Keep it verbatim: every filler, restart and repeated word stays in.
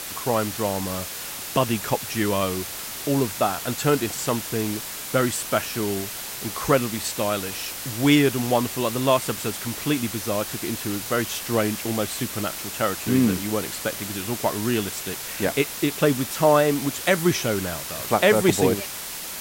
crime drama, buddy cop duo, all of that, and turned it into something very special, incredibly stylish, weird and wonderful. Like the last episode's completely bizarre, took it into a very strange, almost supernatural territory mm. that you weren't expecting, because it was all quite realistic. Yeah. It, it played with time, which every show now does. Black every single boys.